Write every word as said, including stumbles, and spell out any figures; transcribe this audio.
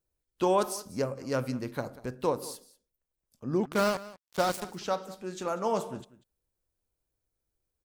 Toți i-a vindecat, pe toți. Luca șase cu șaptesprezece la nouăsprezece.